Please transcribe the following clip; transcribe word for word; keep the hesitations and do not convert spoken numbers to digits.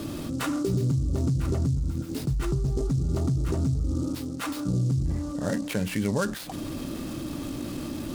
All right, transducer works.